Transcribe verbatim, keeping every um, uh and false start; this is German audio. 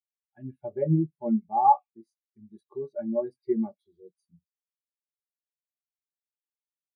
Eine Verwendung von war ist im Diskurs ein neues Thema zu setzen.